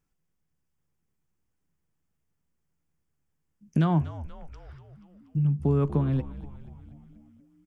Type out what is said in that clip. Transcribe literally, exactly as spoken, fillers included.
No, no pudo con el...